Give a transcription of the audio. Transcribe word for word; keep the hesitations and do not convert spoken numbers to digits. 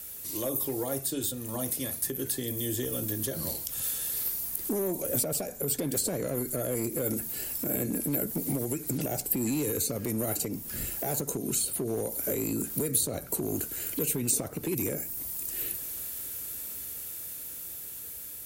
local writers and writing activity in New Zealand in general? Well, as I, say, I was going to say, I, I, um, uh, more in the last few years, I've been writing articles for a website called Literary Encyclopedia.